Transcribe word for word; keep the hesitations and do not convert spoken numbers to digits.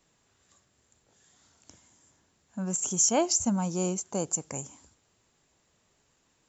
восхищаешься моей эстетикой